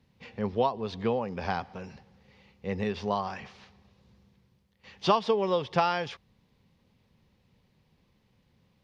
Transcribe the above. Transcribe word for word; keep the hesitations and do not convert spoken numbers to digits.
and what was going to happen in his life. It's also one of those times